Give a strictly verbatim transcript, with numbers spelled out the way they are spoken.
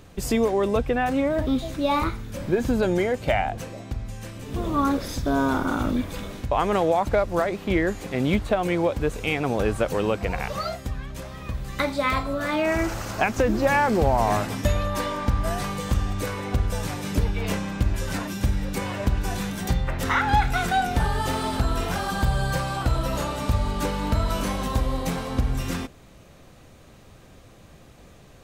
You see what we're looking at here? Yeah. This is a meerkat. Awesome. Well, I'm gonna walk up right here and you tell me what this animal is that we're looking at. A jaguar. That's a jaguar.